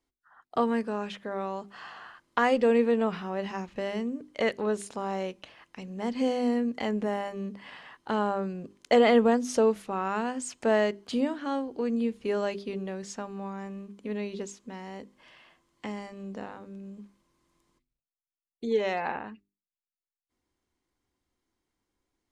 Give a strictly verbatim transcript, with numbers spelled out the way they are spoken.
Oh my gosh, girl. I don't even know how it happened. It was like I met him and then um and it went so fast, but do you know how when you feel like you know someone, even though you just met and um yeah.